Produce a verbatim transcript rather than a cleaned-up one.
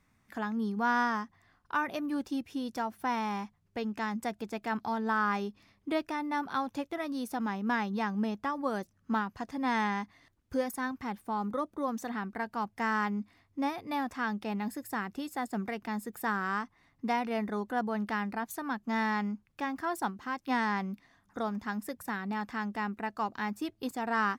ครั้งนี้ว่า อาร์ เอ็ม ยู ที พี Job Fair เป็นการจัดกิจกรรมออนไลน์โดยการนำเอาเทคโนโลยีสมัยใหม่อย่าง Metaverse มาพัฒนาเพื่อสร้างแพลตฟอร์มรวบรวมสถานประกอบการแนะแนวทางแก่นักศึกษาที่จะสำเร็จการศึกษาได้เรียนรู้กระบวนการรับสมัครงานการเข้าสัมภาษณ์งานรวมทั้งศึกษาแนวทางการประกอบอาชีพอิสระ